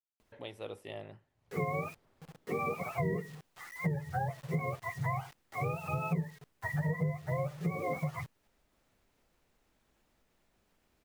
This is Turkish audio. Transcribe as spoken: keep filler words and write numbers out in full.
Mayıs arası yani.